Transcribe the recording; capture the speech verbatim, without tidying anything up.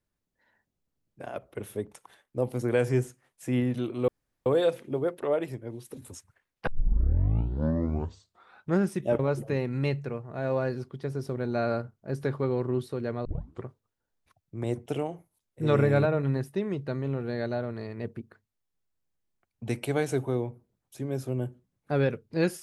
Ah, perfecto. No, pues gracias. Sí, lo, lo voy a, lo voy a probar y si me gusta, pues Bromas. No sé si ya. probaste Metro ah, o escuchaste sobre la, este juego ruso llamado Metro. Metro. Lo eh, regalaron en Steam y también lo regalaron en Epic. ¿De qué va ese juego? Sí me suena. A ver, es